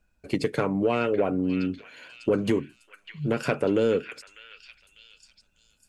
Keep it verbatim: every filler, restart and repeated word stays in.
กิจกรรมว่างวันวันหยุดนักขัตฤกษ์